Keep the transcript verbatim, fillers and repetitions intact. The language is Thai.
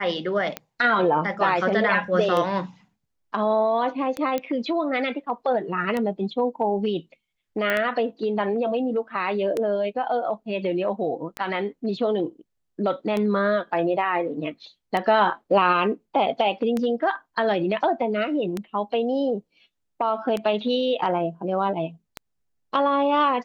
ด้วยอ้าวเหรอแต่ก่อนเขาจะดังครัวซองอ๋อใช่ใช่คือช่วงนั้นนะที่เขาเปิดร้านอะมันเป็นช่วงโควิดนะไปกินตอนนั้นยังไม่มีลูกค้าเยอะเลยก็เออโอเคเดี๋ยวนี้โอ้โหตอนนั้นมีช่วงหนึ่งรถแน่นมากไปไม่ได้อะไรเงี้ยแล้วก็ร้านแต่แต่จริงๆก็อร่อยดีนะเออแต่น้าเห็นเขาไปนี่ปอเคยไปที่อะไรเขาเรียกว่าอะไรอะไรอะ